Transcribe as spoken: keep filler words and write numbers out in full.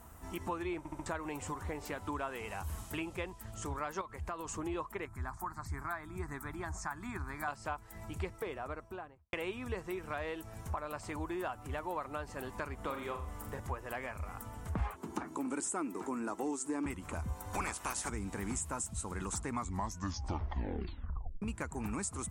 y podría impulsar una insurgencia duradera. Blinken subrayó que Estados Unidos cree que las fuerzas israelíes deberían salir de Gaza y que espera ver planes creíbles de Israel para la seguridad y la gobernanza en el territorio después de la guerra. Conversando con La Voz de América, un espacio de entrevistas sobre los temas más destacados con nuestros